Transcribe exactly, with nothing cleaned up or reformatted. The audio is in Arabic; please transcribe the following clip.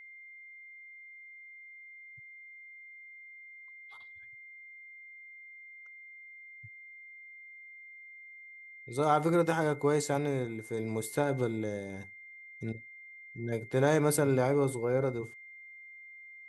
زي على فكرة دي حاجة كويسة يعني في المستقبل، آه، إن- انك تلاقي مثلا لعيبة صغيرة